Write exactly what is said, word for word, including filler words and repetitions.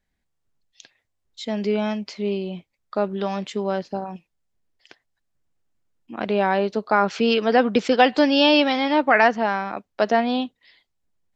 Chandrayaan three कब launch हुआ था? अरे यार ये तो काफी मतलब डिफिकल्ट तो नहीं है, ये मैंने ना पढ़ा था, अब पता नहीं।